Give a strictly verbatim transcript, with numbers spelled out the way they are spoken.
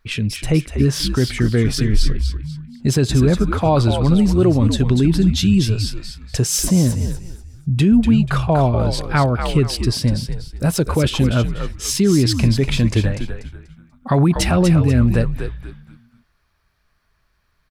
take this scripture very seriously. It says, whoever causes one of these little ones who believes in Jesus to sin, do we cause our kids to sin? That's a question of serious conviction today. Are we telling them that